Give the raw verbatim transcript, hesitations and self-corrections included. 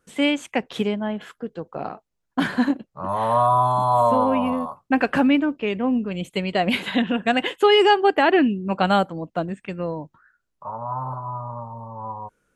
性しか着れない服とか、そういう、あなんか髪の毛ロングにしてみたいみたいなのがね、そういう願望ってあるのかなと思ったんですけど、あ、ああ。